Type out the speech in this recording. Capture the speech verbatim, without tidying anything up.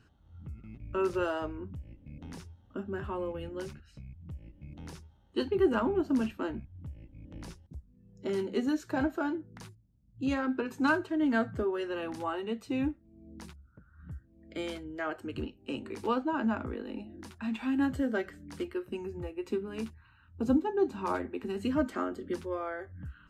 of um of my Halloween looks, just because that one was so much fun. And is this kind of fun? Yeah, but it's not turning out the way that I wanted it to. And now it's making me angry. Well, it's not, not really. I try not to like think of things negatively, but sometimes it's hard because I see how talented people are.